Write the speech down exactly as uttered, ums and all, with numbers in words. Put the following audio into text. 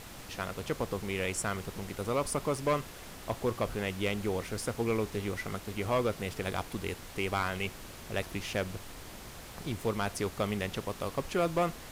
és hát a csapatok mire is számíthatunk itt az alapszakaszban, akkor kapjon egy ilyen gyors összefoglalót, és gyorsan meg tudja hallgatni, és tényleg up-to-date-té válni a legfrissebb információkkal minden csapattal kapcsolatban.